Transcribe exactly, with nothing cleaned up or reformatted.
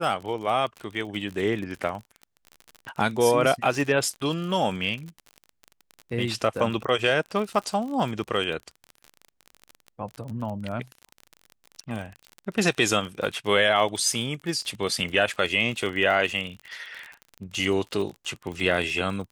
ah, vou lá porque eu vi o vídeo deles e tal. Sim, Agora, sim. as ideias do nome, hein? A gente tá Eita, falando do projeto e falta só o nome do projeto. falta um nome, ó. É. Eu pensei pensando, ah, tipo, é algo simples, tipo assim, viagem com a gente ou viagem de outro, tipo, viajando